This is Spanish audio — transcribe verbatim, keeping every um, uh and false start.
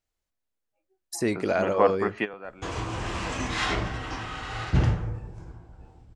Sí, Entonces claro, mejor obvio. prefiero darle